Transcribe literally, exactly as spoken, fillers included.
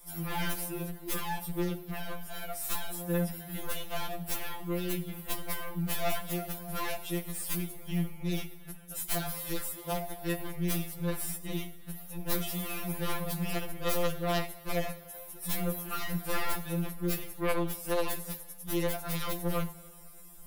Magic, sweet, unique. The stuff is like a little means mystique. And though she ain't gonna be a love like that, it's gonna find down in the pretty roses. Yeah, I know one.